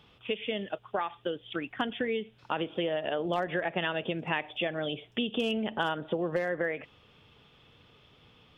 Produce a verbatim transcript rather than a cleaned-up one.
competition across those three countries. Obviously, a, a larger economic impact, generally speaking. Um, so we're very, very excited